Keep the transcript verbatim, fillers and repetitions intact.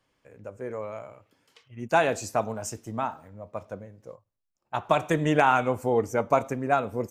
eh, davvero... In Italia ci stavo una settimana in un appartamento. A parte Milano forse, a parte Milano forse.